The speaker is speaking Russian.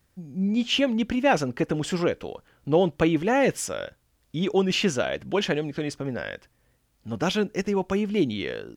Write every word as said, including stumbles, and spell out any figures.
ничем не привязан к этому сюжету, но он появляется, и он исчезает. Больше о нем никто не вспоминает. Но даже это его появление